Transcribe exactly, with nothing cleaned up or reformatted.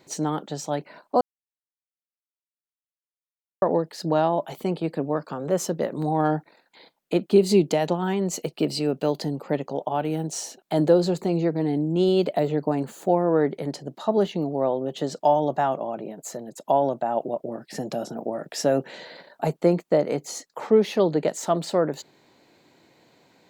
It's not just like, oh, it works well. I think you could work on this a bit more. It gives you deadlines. It gives you a built-in critical audience. And those are things you're going to need as you're going forward into the publishing world, which is all about audience and it's all about what works and doesn't work. So I think that it's crucial to get some sort of